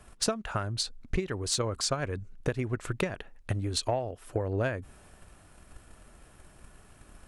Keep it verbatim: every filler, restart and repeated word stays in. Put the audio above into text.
Sometimes Peter was so excited that he would forget and use all four legs.